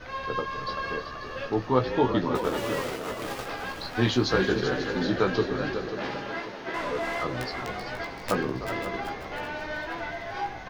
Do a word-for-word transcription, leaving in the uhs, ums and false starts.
方ってまして、僕は飛行機の中で編集されててにじかんちょっとみたいなあるんですけど、多分